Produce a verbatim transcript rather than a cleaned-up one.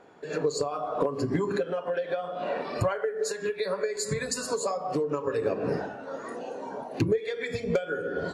को साथ कंट्रीब्यूट करना पड़ेगा, प्राइवेट सेक्टर के हमें एक्सपीरियंसेस को साथ जोड़ना पड़ेगा अपने, टू मेक एवरीथिंग बेटर।